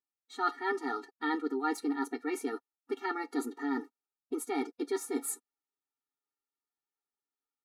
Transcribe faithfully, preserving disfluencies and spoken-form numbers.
Shot handheld, and with a widescreen aspect ratio, the camera doesn't pan. Instead, it just sits.